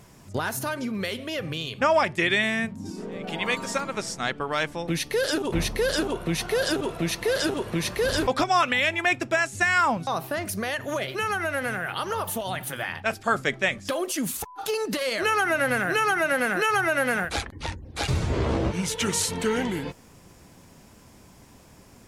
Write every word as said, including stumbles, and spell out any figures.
Last time you made me a meme. No, I didn't. Can you make the sound of a sniper rifle? Oh, come on, man. You make the best sounds. Oh, thanks, man. Wait. No, no, no, no, no, no. I'm not falling for that. That's perfect. Thanks. Don't you fucking dare. No, no, no, no, no, no, no, no, no, no, no, no, no, no, no, no. He's just standing.